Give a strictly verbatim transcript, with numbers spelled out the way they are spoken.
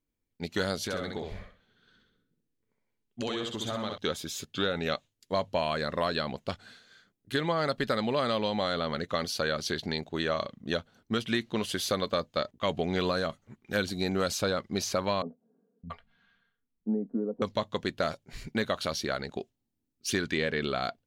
niin kyllähän siellä niin kuin voi joskus hämärtyä siis se työn ja vapaa-ajan raja, mutta kyllä mä oon aina pitänyt, mulla on aina ollut oma elämäni kanssa ja, siis niin kuin, ja, ja myös liikkunut siis sanotaan, että kaupungilla ja Helsingin yössä ja missä vaan. Niin kyllä on pakko pitää ne kaksi asiaa niin kuin silti erillään,